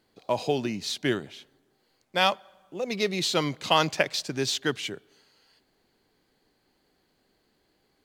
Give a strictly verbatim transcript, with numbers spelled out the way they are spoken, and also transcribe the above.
a Holy Spirit. Now, let me give you some context to this scripture.